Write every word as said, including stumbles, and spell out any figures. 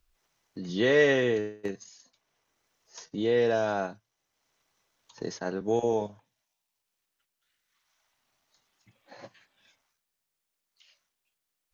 Yes, si era, se salvó.